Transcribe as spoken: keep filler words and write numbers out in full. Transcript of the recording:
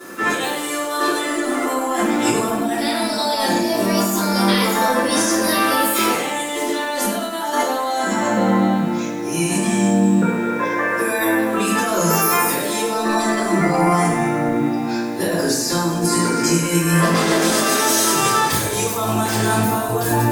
You are my number one.